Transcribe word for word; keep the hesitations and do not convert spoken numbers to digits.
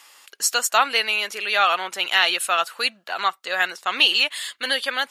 största anledningen till att göra någonting är ju för att skydda Natti och hennes familj. Men nu kan man inte